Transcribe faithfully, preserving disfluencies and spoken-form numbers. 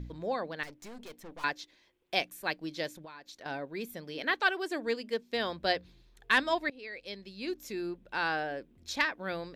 more when I do get to watch X, like we just watched uh, recently. And I thought it was a really good film, but I'm over here in the YouTube uh, chat room,